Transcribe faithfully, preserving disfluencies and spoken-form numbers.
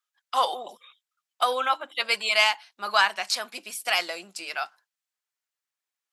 O u o uno potrebbe dire: "Ma guarda c'è un pipistrello in giro".